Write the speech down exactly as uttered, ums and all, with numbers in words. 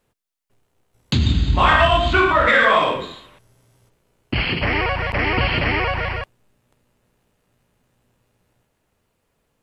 Marvel Superheroes!